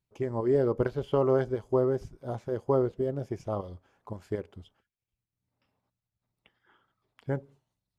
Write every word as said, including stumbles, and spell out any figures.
aquí en Oviedo, pero ese solo es de jueves, hace jueves, viernes y sábado, conciertos. Sí,